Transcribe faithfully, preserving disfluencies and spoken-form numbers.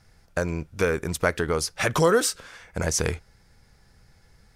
And the inspector goes, headquarters? And I say,